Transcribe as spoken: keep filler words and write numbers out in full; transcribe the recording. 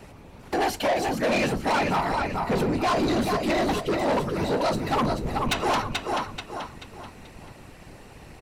In this case, it's going to use a prying arm, because we got to use the canvas to over because it doesn't come, doesn't come.